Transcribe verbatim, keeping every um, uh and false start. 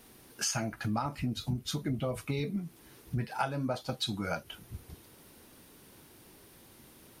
Sankt Martinsumzug im Dorf geben, mit allem, was dazugehört.